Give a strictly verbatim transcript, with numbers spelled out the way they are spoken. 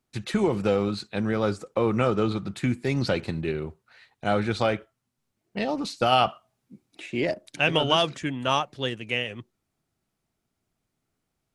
to two of those and realized, oh no, those are the two things I can do. And I was just like, hey, I'll just stop. Shit. I'm allowed to not play the game.